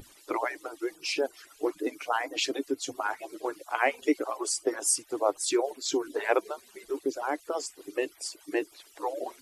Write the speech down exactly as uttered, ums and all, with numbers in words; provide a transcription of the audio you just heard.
Träume, Wünsche und in kleine Schritte zu machen und eigentlich aus der Situation zu lernen, wie du gesagt hast, mit, mit Pro- und